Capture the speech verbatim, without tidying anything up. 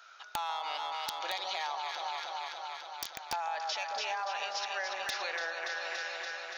Um, but anyhow, uh, check me out on Instagram and Twitter.